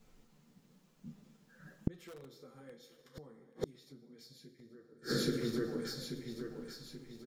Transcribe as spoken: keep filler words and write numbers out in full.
Mitchell is the highest point east of the Mississippi River. Mississippi River, Mississippi River, Mississippi River.